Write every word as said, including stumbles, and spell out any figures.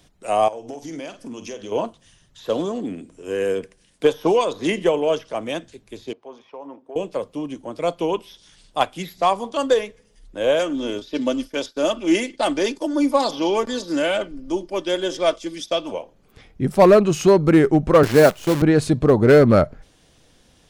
ao movimento no dia de ontem são é, pessoas ideologicamente que se posicionam contra tudo e contra todos. Aqui estavam também, né, se manifestando e também como invasores, né, do Poder Legislativo Estadual. E falando sobre o projeto, sobre esse programa,